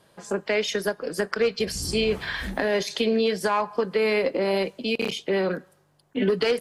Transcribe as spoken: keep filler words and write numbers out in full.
Про те, що закриті всі шкільні заходи і людей